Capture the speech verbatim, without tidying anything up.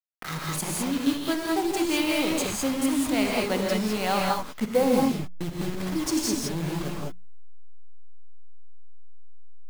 자신이 이쁜 편지들 자신은 살 백 원 전이에요. 그땐 이쁜 편지지.